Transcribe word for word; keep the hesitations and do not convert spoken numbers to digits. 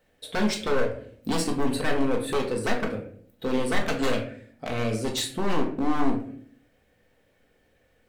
В том, что если будем сравнивать все это с Западом, то на Западе э, зачастую у